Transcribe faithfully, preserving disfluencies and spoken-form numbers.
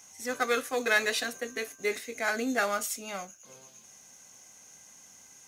Se seu cabelo for grande, a chance dele ficar lindão assim, ó.